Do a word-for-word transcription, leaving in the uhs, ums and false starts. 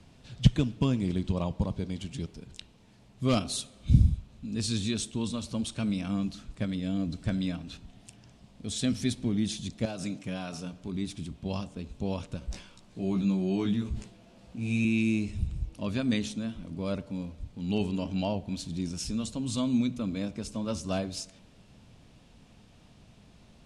de campanha eleitoral propriamente dita? Vamos. Nesses dias todos nós estamos caminhando, caminhando, caminhando. Eu sempre fiz política de casa em casa, política de porta em porta, olho no olho e, obviamente, né, agora com o novo normal, como se diz assim, nós estamos usando muito também a questão das lives